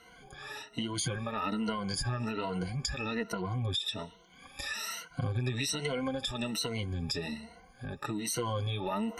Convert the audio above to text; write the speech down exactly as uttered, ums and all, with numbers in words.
이 옷이 얼마나 아름다운데 사람들 가운데 행차를 하겠다고 한 것이죠. 어, 근데 위선이 얼마나 전염성이 있는지, 그 위선이 왕